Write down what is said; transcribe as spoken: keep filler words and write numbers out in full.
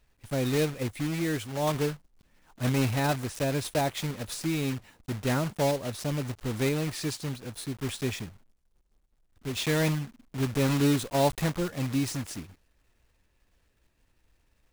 If I live a few years longer, I may have the satisfaction of seeing the downfall of some of the prevailing systems of superstition. But Sharon would then lose all temper and decency.